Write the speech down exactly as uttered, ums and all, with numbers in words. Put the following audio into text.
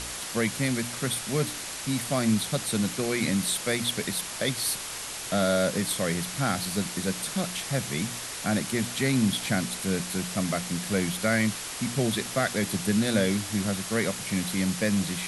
Break-in with Chris Wood. He finds Hudson-Odoi in space, but his pace, uh, is, sorry, his pass is a, is a touch heavy, and it gives James chance to, to come back and close down. He pulls it back though to Danilo, who has a great opportunity and bends his